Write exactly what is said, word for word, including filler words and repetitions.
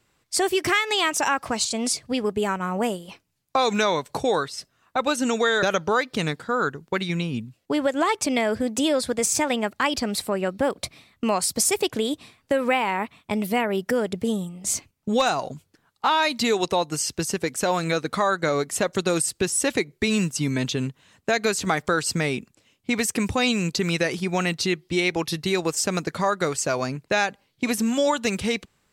So if you kindly answer our questions, we will be on our way. Oh, no, of course. I wasn't aware that a break-in occurred. What do you need? We would like to know who deals with the selling of items for your boat. More specifically, the rare and very good beans. Well, I deal with all the specific selling of the cargo except for those specific beans you mentioned. That goes to my first mate. He was complaining to me that he wanted to be able to deal with some of the cargo selling, that he was more than capable